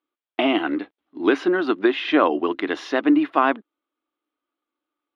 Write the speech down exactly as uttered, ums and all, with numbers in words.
And listeners of this show will get a seventy-five dollars